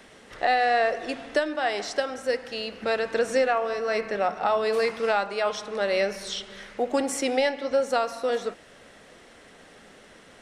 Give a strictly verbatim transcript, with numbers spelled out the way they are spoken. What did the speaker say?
Uh, e também estamos aqui para trazer ao eleitorado, ao eleitorado e aos tomarenses o conhecimento das ações do